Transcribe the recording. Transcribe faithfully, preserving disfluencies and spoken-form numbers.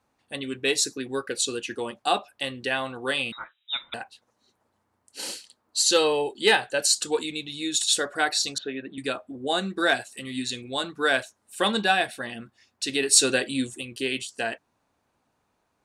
And you would basically work it so that you're going up and down range. That. So yeah, that's what you need to use to start practicing, so that you got one breath and you're using one breath from the diaphragm to get it so that you've engaged that